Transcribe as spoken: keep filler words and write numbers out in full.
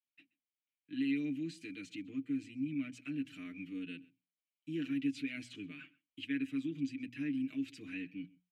Leo wusste, dass die Brücke sie niemals alle tragen würde. Ihr reitet zuerst rüber. Ich werde versuchen, sie mit Taldin aufzuhalten.